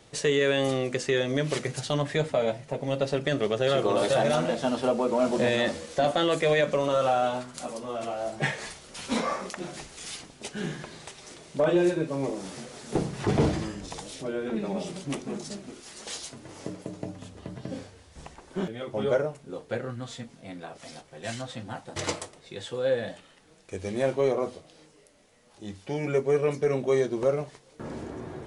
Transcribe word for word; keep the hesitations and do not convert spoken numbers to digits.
Que se lleven, que se lleven bien, porque estas son ofiófagas, esta como otra serpiente, lo que pasa es que sí, la cosa es grande. Esa no se la puede comer porque... Eh, no. Tapan lo que voy a por una de las... Una de las... Vaya día de tomar. Vaya día de tomar. ¿Un perro? Los perros no se, en, la, en las peleas no se matan. Si eso es... Que tenía el cuello roto. ¿Y tú le puedes romper un cuello a tu perro?